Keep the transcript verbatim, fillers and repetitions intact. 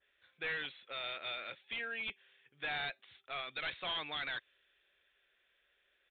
there's uh, a theory that uh, that I saw online.